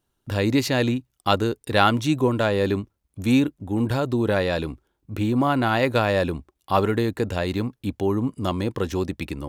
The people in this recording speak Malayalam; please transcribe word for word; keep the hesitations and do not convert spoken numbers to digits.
ധൈര്യശാലി, അത് രാംജി ഗോണ്ടായാലും വീർ ഗുണ്ടാധൂരായാലും ഭീമാ നായകായാലും അവരുടെയൊക്കെ ധൈര്യം ഇപ്പോഴും നമ്മെ പ്രചോദിപ്പിക്കുന്നു.